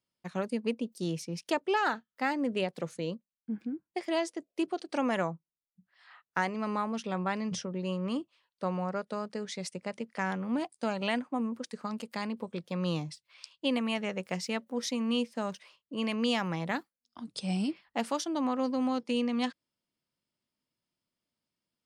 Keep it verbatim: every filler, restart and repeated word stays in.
καθαρό διαβήτη κύσης και απλά κάνει διατροφή, mm-hmm. δεν χρειάζεται τίποτα τρομερό. Αν η μαμά όμως λαμβάνει ινσουλίνη, το μωρό τότε ουσιαστικά τι κάνουμε, το ελέγχουμε μήπως τυχόν και κάνει υπογλυκαιμίες. Είναι μια διαδικασία που συνήθως είναι μία μέρα. Okay. Εφόσον το μωρό δούμε ότι είναι μια